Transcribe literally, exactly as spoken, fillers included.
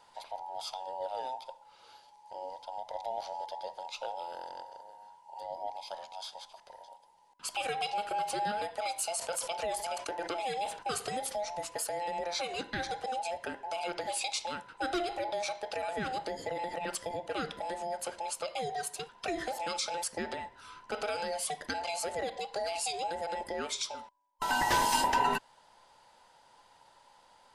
самими районки. Тому продовжувати до неугодних рождественських праздників. Співробітники національної поліції, спецпідрозділів та батальйонів нестимуть службу в посиленому режимі аж до понеділка, дев'ятого січня. Надалі продовжать патрулювання та охорону громадського порядку на вулицях міста і області, трохи зменшеним складом. Катерина Осік, Андрій Заворотний, телевізійні новини Миколаївщини.